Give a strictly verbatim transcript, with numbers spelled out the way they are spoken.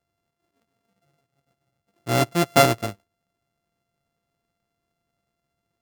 найти фантом